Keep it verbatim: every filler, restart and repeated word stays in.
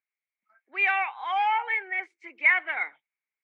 We are all in this together.